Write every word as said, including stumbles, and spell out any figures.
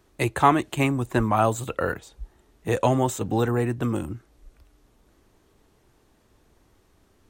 A comet came within miles of the Earth. It almost obliterated the Moon.